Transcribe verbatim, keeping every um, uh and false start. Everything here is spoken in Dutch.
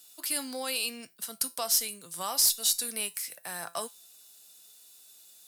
ook heel mooi in van toepassing was, was toen ik uh, ook